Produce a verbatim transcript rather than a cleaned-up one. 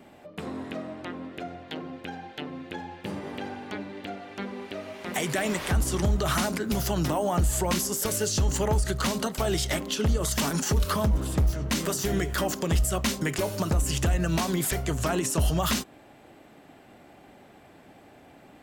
Ey, deine ganze Runde handelt nur von Bauernfronts. Ist das jetzt schon vorausgekontert, weil ich actually aus Frankfurt komm? Was für mir kauft man nichts ab. Mir glaubt man, dass ich deine Mami ficke, weil ich's auch mach.